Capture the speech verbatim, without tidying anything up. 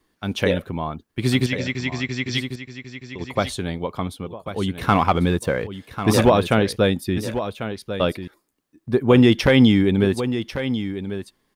and chain yeah. of command, because you because you because you because you because you because you because you because you because you because questioning what comes from a, or you cannot have a military. Or you cannot this is what I was trying to explain to. This is what I was trying to explain. Like when they train you in the military, when they train you in the military.